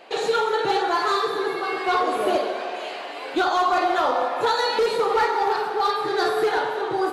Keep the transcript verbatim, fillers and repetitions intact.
She would have been behind this motherfucking city. You already know. Tell that bitch to work on her squats and her sit-ups.